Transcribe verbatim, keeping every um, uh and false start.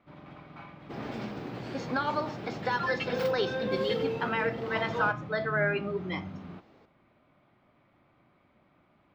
His novels established his place in the Native American Renaissance literary movement.